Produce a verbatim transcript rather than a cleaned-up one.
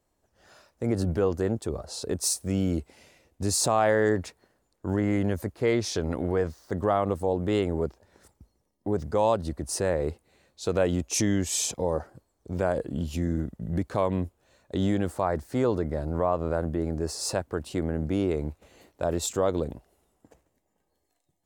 I think it's built into us. It's the desired reunification with the ground of all being, with with God, you could say, so that you choose, or that you become a unified field again, rather than being this separate human being that is struggling.